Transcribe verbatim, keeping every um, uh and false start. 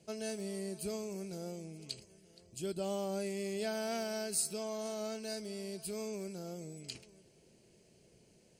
نمیتونم جدایی از تو نمیتونم